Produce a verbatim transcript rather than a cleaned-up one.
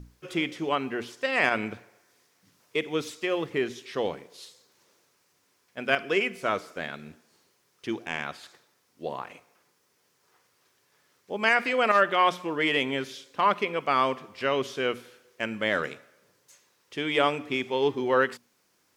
to understand, it was still his choice. And that leads us then to ask why. Well, Matthew in our gospel reading is talking about Joseph and Mary, two young people who are